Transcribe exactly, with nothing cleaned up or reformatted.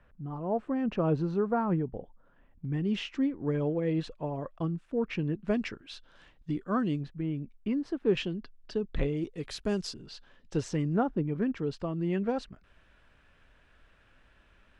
Not all franchises are valuable. Many street railways are unfortunate ventures, the earnings being insufficient to pay expenses, to say nothing of interest on the investment.